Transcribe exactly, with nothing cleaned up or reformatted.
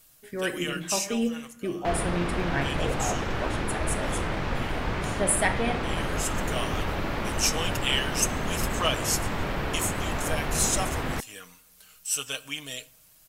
If you're eating healthy, you also need to be mindful of your portion sizes. The second, heirs of God, and joint heirs with Christ, if we in fact suffer with him, so that we may